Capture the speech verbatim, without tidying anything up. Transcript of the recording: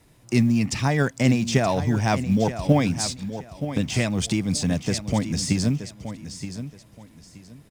in the entire N H L who have more points than Chandler Stephenson at this point in the season.